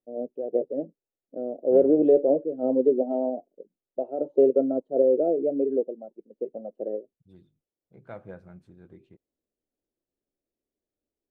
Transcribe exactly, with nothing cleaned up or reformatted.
क्या कहते हैं ओवरव्यू ले पाऊँ कि हाँ मुझे वहाँ बाहर सेल करना अच्छा रहेगा या मेरी लोकल मार्केट में सेल करना अच्छा रहेगा। जी, ये काफ़ी आसान चीज़ है देखिए।